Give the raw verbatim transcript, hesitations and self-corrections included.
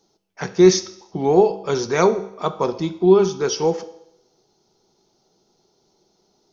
Aquest color es deu a partícules de solc.